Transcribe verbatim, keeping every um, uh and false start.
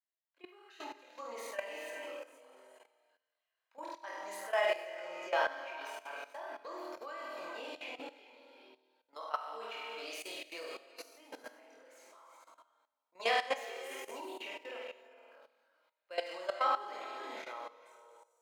Привыкшим к административной путь административной Дианы через Спартан был вдвое длиннее, чем внутренний, но охочих пересечь белую пустыню находилось мало. Не относились с ними четверо, поэтому на погоду никто не жаловался.